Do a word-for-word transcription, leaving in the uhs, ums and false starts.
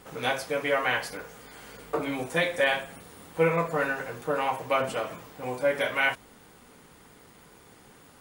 And that's going to be our master. And then we'll take that, put it on a printer, and print off a bunch of them. And we'll take that master